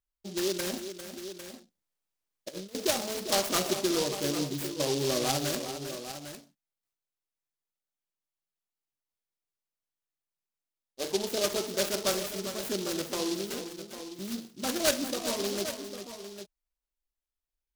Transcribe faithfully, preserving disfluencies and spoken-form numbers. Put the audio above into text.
Ver, né? Nem que a mãe passasse pelo oceano de Paula lá, né? É como se ela só tivesse aparecido uma semana, Paulina. Mas ela disse a Paulina que